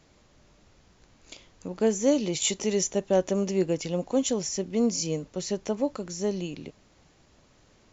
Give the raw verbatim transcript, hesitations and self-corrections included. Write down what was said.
в газели с четыреста пятым двигателем кончился бензин после того как залили